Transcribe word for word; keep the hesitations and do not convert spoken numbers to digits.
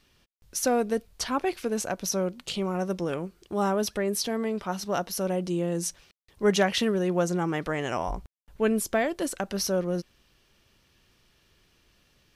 So the topic for this episode came out of the blue. While I was brainstorming possible episode ideas, rejection really wasn't on my brain at all. What inspired this episode was